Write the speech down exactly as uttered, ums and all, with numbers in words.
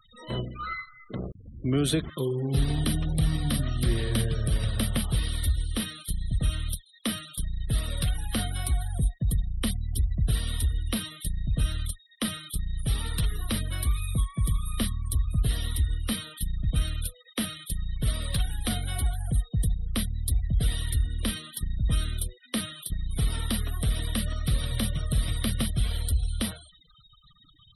Music. Oh, yeah.